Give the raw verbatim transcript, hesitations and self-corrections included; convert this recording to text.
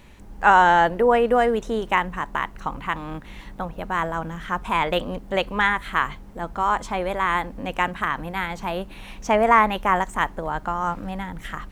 ด้วยด้วยวิธีการผ่าตัดของทางโรงพยาบาลเรานะคะแผลเล็กเล็กมากค่ะแล้วก็ใช้เวลาในการผ่าไม่นานใช้ใช้เวลาในการรักษาตัวก็ไม่นานค่ะ